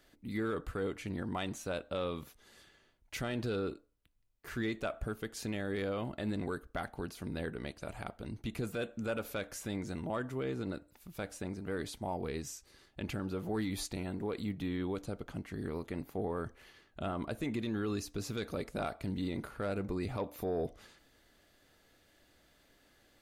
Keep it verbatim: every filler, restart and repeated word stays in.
your approach and your mindset of trying to create that perfect scenario and then work backwards from there to make that happen, because that that affects things in large ways and it affects things in very small ways in terms of where you stand, what you do, what type of country you're looking for. Um, I think getting really specific like that can be incredibly helpful.